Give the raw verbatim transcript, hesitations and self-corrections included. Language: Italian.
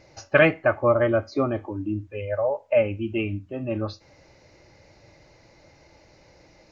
stretta correlazione con l'impero è evidente nello